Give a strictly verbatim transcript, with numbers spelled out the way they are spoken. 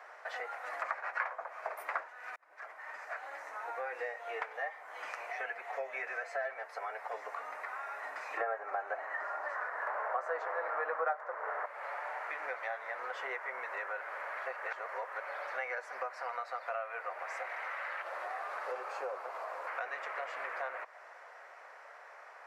Şey, bu böyle yerinde. Şöyle bir kol yeri vesaire mi yapsam, hani kolluk. Bilemedim ben de. Masayı şimdilik böyle bıraktım. Bilmiyorum yani, yanına şey yapayım mı diye böyle. Bekle yok, hop. Ne gelsin baksın, ondan sonra karar verir olmazsa. Böyle bir şey oldu. Ben de çıktan şimdi bir tane